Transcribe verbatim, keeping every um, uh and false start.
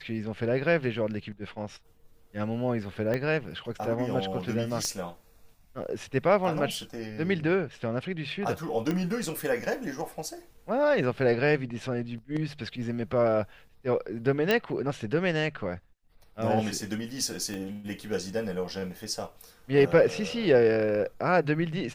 Parce qu'ils ont fait la grève, les joueurs de l'équipe de France. Il y a un moment, ils ont fait la grève. Je crois que c'était ah avant oui, le match contre le Danemark. C'était pas avant ah le non, match. deux mille deux, c'était en Afrique du Sud. Ah, tout... En deux mille deux, ils ont fait la grève, les joueurs français? Ouais, ouais, ils ont fait la grève, ils descendaient du bus parce qu'ils aimaient pas. Domenech ou. Non, c'était Domenech, ouais. Ah, non, ouais, mais c'est deux mille dix, c'est l'équipe à Zidane, elle n'a jamais fait ça. Mais il y avait euh... pas. Si, si. Euh... Ah, deux mille dix.